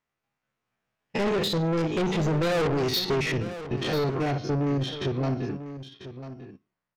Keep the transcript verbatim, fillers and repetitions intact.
Anderson went into the railway station to telegraph the news to London.